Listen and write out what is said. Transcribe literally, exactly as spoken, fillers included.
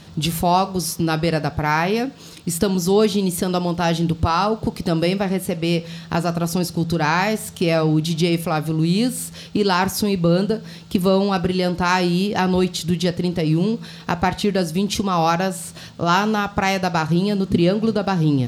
de fogos na beira da praia. Estamos hoje iniciando a montagem do palco, que também vai receber as atrações culturais, que é o D J Flávio Luiz e Larson e Banda, que vão abrilhantar aí a noite do dia trinta e um, a partir das vinte e uma horas, lá na Praia da Barrinha, no Triângulo da Barrinha.